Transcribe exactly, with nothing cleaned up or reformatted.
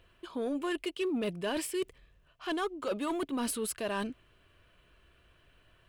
Home work کہ مقدارٕ سۭتۍ ہنا گۄبیومت محسوس کران۔